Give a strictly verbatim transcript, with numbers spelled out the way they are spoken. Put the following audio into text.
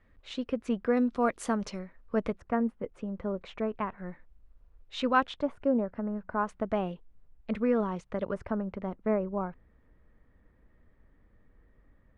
She could see grim Fort Sumter, with its guns that seemed to look straight at her. She watched a schooner coming across the bay, and realized that it was coming to that very wharf.